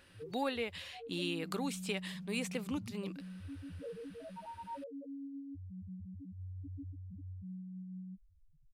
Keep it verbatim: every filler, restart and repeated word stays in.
боли и грусти. Но если внутренним...